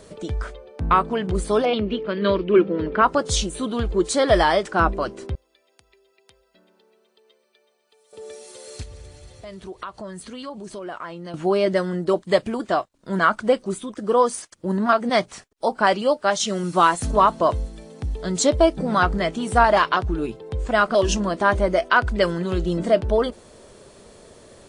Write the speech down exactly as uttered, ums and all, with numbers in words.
Tic. Acul busolei indică nordul cu un capăt și sudul cu celălalt capăt. Pentru a construi o busolă ai nevoie de un dop de plută, un ac de cusut gros, un magnet, o carioca și un vas cu apă. Începe cu magnetizarea acului, freacă o jumătate de ac de unul dintre poli.